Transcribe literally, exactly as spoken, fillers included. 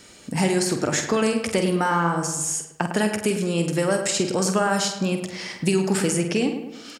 Heliosu pro školy, který má zatraktivnit, vylepšit, ozvláštnit výuku fyziky.